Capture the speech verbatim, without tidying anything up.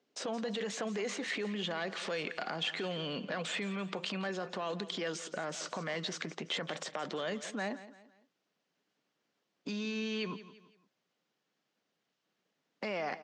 Som da direção desse filme já, que foi, acho que um, é um filme um pouquinho mais atual do que as, as comédias que ele tinha participado antes, né? E... É...